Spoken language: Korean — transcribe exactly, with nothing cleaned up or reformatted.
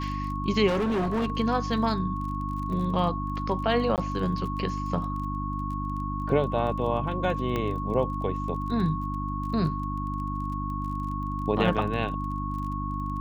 이제 여름이 오고 있긴 하지만 뭔가 더 빨리 왔으면 좋겠어. 그럼 나 너 한 가지 물어볼 거 있어. 응, 응, 말해봐. 뭐냐면은